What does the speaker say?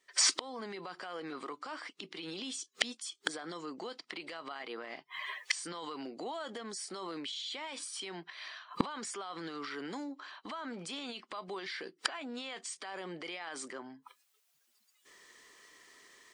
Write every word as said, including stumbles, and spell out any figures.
с полными бокалами в руках и принялись пить за Новый год, приговаривая: «С Новым годом, с новым счастьем! Вам славную жену, вам денег побольше, конец старым дрязгам!»